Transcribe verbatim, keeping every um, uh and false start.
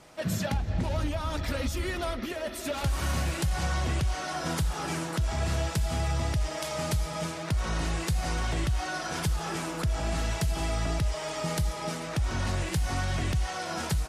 Моя країна б'ється.